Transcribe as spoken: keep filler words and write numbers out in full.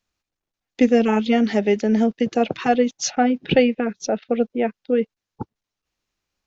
Bydd yr arian hefyd yn helpu darparu tai preifat a fforddiadwy.